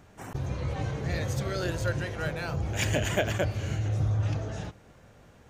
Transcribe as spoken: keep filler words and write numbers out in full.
Man, it's too early to start drinking right now.